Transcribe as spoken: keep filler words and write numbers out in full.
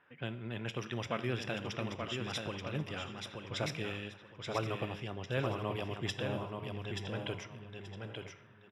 En, en estos últimos partidos está demostrando partidos más polivalencia, más polivalencia, cosas que cosas igual no conocíamos de él o no habíamos visto, no habíamos visto en el momento en su, en el momento en su